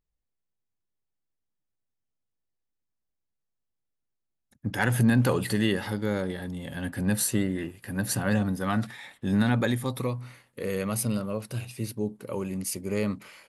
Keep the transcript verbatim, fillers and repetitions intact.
انت عارف ان انت قلت لي حاجة، يعني انا كان نفسي كان نفسي اعملها من زمان. لان انا بقالي فترة، آه، مثلا لما بفتح الفيسبوك او الانستجرام